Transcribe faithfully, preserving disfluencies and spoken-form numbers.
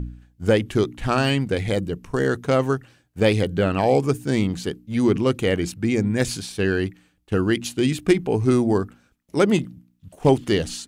They took time. They had their prayer cover. They had done all the things that you would look at as being necessary to reach these people who were, let me quote this.